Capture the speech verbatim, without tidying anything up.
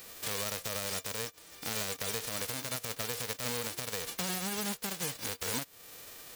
saludar a esta hora de la tarde a la alcaldesa María Fran Carazo. Alcaldesa, ¿qué tal? Muy buenas tardes. Hola, muy buenas tardes. El problema